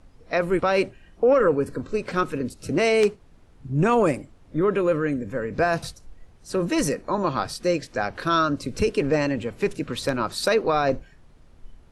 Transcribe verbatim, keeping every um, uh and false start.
every bite. Order with complete confidence today, knowing you're delivering the very best. So visit omaha steaks dot com to take advantage of fifty percent off site-wide